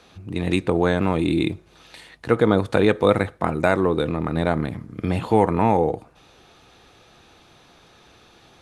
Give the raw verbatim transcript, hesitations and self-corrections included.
dinerito bueno y creo que me gustaría poder respaldarlo de una manera me- mejor, ¿no?